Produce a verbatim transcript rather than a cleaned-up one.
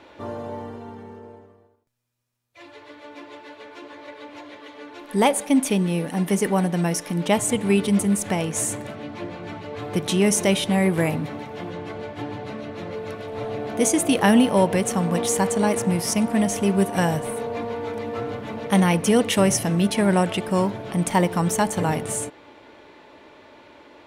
Let's continue and visit one of the most congested regions in space, the geostationary ring. This is the only orbit on which satellites move synchronously with Earth, an ideal choice for meteorological and telecom satellites.